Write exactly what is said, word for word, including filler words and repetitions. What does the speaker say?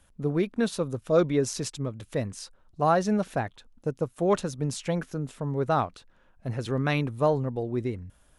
The weakness of the phobia's system of defense lies in the fact that the fort has been strengthened from without and has remained vulnerable within.